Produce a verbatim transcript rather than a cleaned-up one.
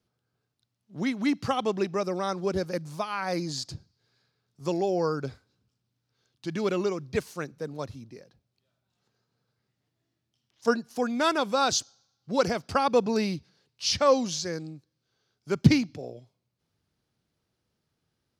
We, we probably, Brother Ron, would have advised the Lord to do it a little different than what he did. For, for none of us would have probably chosen the people